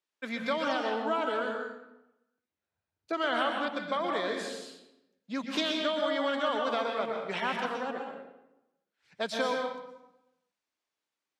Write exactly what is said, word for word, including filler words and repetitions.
If you don't have a rudder, no matter how good the boat is, you can't go where you want to go without a rudder. You have to have a rudder. And so